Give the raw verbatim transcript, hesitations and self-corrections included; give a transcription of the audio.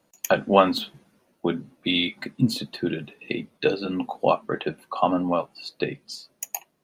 At once would be instituted a dozen cooperative Commonwealth states.